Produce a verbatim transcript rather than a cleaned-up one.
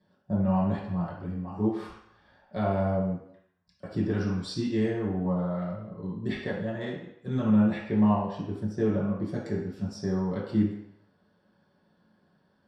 إنه عم نحكي مع إبراهيم معروف، أكيد رجل موسيقي وبيحكي يعني إننا بدنا نحكي معه شيء بالفرنساوي لأنه بيفكر بالفرنساوي، وأكيد